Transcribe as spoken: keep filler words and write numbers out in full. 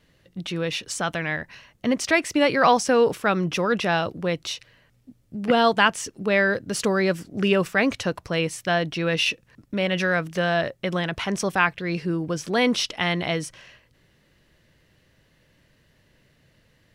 Jewish Southerner. And it strikes me that you're also from Georgia, which, well, that's where the story of Leo Frank took place, the Jewish manager of the Atlanta pencil factory who was lynched and as